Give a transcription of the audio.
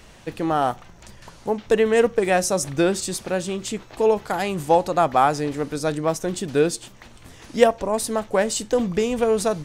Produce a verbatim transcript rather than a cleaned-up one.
Aqui uma... Vamos primeiro pegar essas dusts pra gente colocar em volta da base. A gente vai precisar de bastante dust. E a próxima quest também vai usar